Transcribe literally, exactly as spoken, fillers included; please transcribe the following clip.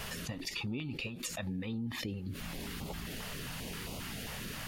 attempt to communicate a main theme.